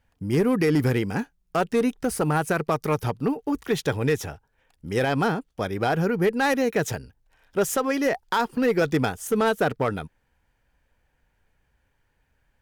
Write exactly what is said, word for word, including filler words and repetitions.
मेरो डेलिभरीमा अतिरिक्त समाचारपत्र थप्नु उत्कृष्ट हुनेछ। मेरामा परिवारहरू भेट्न आइरहेका छन्, र सबैले आफ्नै गतिमा समाचार पढ्न